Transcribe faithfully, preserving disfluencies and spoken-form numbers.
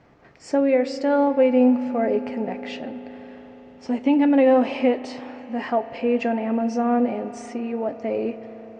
So we are still waiting for a connection. So I think I'm gonna go hit the help page on Amazon and see what they